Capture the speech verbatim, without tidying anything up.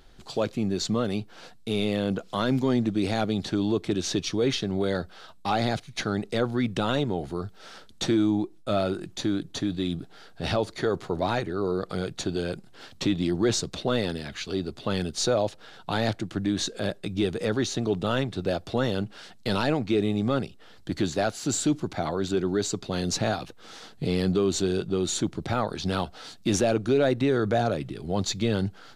collecting this money, and I'm going to be having to look at a situation where I have to turn every dime over to uh, to to the healthcare provider, or uh, to the to the ERISA plan. Actually, the plan itself, I have to produce uh, give every single dime to that plan, and I don't get any money, because that's the superpowers that ERISA plans have, and those uh, those superpowers. Now, is that a good idea or a bad idea? Once again,